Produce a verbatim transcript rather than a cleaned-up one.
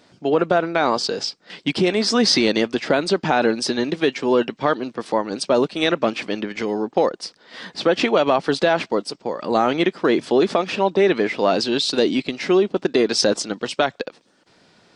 But what about analysis? You can't easily see any of the trends or patterns in individual or department performance by looking at a bunch of individual reports. Spreadsheet Web offers dashboard support, allowing you to create fully functional data visualizers so that you can truly put the datasets into perspective.